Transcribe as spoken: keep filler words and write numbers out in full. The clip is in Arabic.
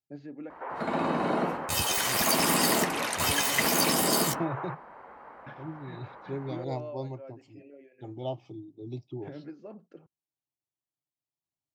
بس بيقول لك شايف بيعملها في آه، بالمر يقعد كان في يشيل كان بيلعب في الLeague two أصلًا. بالضبط.